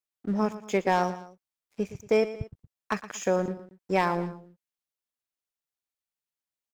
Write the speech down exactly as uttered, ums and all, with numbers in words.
ym Mhortiwgal, rhithdyb, acsiwn, iawn.